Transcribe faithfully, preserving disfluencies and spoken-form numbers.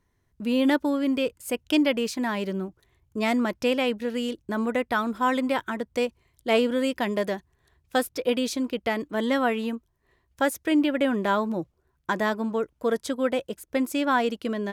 വീണപൂവിൻ്റെ second edition ആയിരുന്നു ഞാൻ മറ്റേ ലൈബ്രറിയിൽ നമ്മുടെ ടൗൺഹാളിൻ്റെ അടുത്തെ ലൈബ്രറി കണ്ടത്. ഫസ്റ്റ് എഡിഷൻ കിട്ടാൻ വല്ല വഴിയും? ഫസ്റ്റ് പ്രിൻ്റ് ഇവിടെ ഉണ്ടാവുമോ? അതാകുമ്പോൾ കുറച്ചുകൂടെ എക്സ്പെൻസീവ് ആയിരിക്കുമെന്ന്